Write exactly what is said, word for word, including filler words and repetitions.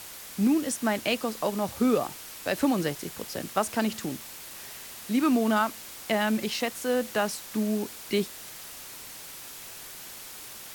Nun ist mein A C O S auch noch höher, bei fünfundsechzig Prozent. Was kann ich tun? Liebe Mona, ähm, ich schätze, dass du dich